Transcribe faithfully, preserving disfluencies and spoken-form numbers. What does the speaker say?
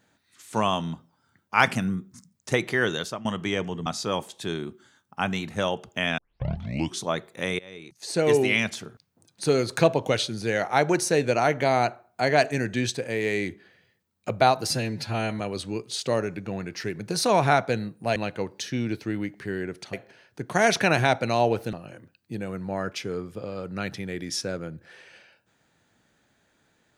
from I can take care of this. I'm going to be able to myself to I need help, and looks like A A so, is the answer. So there's a couple questions there. I would say that I got I got introduced to A A about the same time I was started to go into treatment. This all happened like like a two to three week period of time. The crash kind of happened all within time, you know, in March of uh, nineteen eighty-seven.